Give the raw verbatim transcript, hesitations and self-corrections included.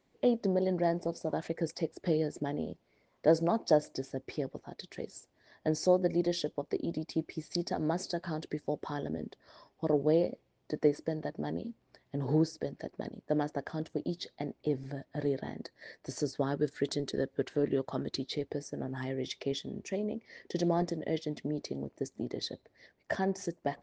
eight million rands of South Africa's taxpayers' money does not just disappear without a trace. And so the leadership of the E D T P SETA must account before Parliament. Or where did they spend that money? And who spent that money? They must account for each and every rand. This is why we've written to the Portfolio Committee Chairperson on Higher Education and Training to demand an urgent meeting with this leadership. We can't sit back